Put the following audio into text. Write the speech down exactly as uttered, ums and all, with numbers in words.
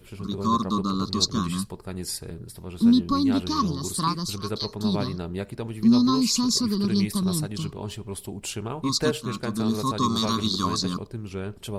Ricordo dalla Toscana. Mi può indicare la strada sulla Chiatina? Non ho il senso dell'orientamento. Ho scatto delle foto meravigliose.